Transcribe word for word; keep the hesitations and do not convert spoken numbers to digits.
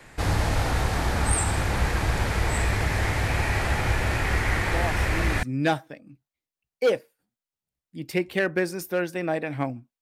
Loss means nothing if you take care of business Thursday night at home.